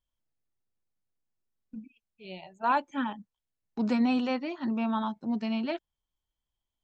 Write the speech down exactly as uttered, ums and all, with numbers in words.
Tabii ki. Zaten bu deneyleri, hani benim anlattığım bu deneyleri